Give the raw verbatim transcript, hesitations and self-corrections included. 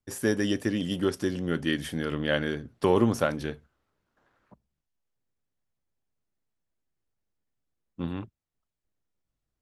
mesleğe de yeteri ilgi gösterilmiyor diye düşünüyorum yani. Doğru mu sence? Hı hı.